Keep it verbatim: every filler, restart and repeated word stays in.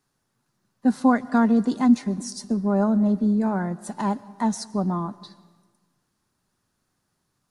The fort guarded the entrance to the Royal Navy Yards at Esquimalt.